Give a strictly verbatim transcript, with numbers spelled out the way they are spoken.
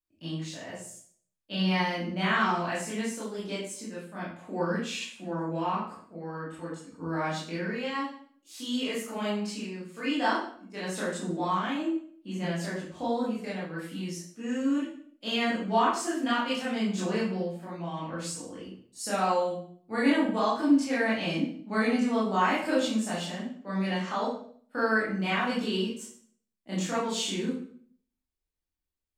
anxious. And now, as soon as Sully gets to the front porch for a walk or towards the garage area, he is going to freeze up. He's going to start to whine. He's going to start to pull. He's going to refuse food. And walks have not become enjoyable for Mom or Sully. So we're going to welcome Tara in. We're going to do a live coaching session where I'm going to help her navigate and troubleshoot